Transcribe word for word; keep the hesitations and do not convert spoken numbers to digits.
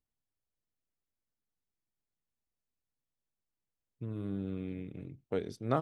Mm, pues no.